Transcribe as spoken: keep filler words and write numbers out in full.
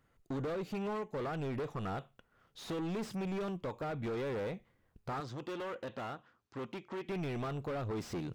উদয় সিঙৰ কলা নিৰ্দেশনাত চল্লিশ মিলিয়ন টকা ব্যয়েৰে তাজ হোটেলৰ এটা প্ৰতিকৃতি নিৰ্মাণ কৰা হৈছিল।